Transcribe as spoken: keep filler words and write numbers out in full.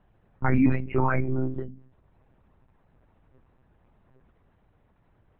Are you enjoying losing?